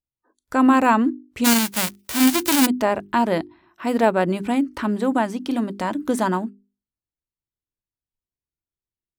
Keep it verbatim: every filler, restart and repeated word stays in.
कामाराम भिवानीनिफ्राय थामजि किल'मिटार आरो हायद्राबादनिफ्राय थामजौ बाजि किल'मिटार गोजानाव।